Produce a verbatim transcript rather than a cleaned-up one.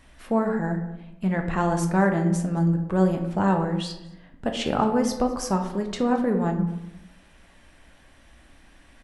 for her in her palace gardens among the brilliant flowers, but she always spoke softly to everyone.